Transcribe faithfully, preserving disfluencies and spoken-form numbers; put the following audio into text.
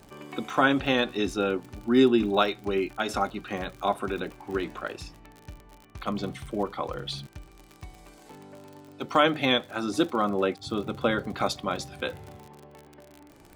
The Prime pant is a really lightweight ice hockey pant offered at a great price. It comes in four colors. The Prime pant has a zipper on the leg so that the player can customize the fit.